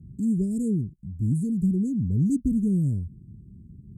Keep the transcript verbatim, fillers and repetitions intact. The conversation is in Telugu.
ఈ వారం డీజిల్ ధరలు మళ్లీ పెరిగాయా?